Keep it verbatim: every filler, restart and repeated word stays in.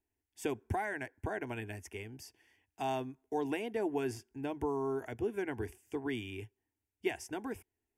So prior prior to Monday night's games, um, Orlando was number, I believe they're number three. Yes, number th-